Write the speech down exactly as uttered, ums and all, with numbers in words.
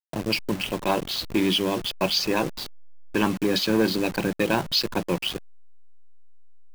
a dos punts locals i visuals parcials de l'ampliació des de la carretera C catorze.